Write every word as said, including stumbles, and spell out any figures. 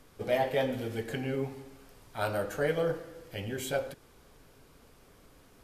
the back end of the canoe on our trailer and your septic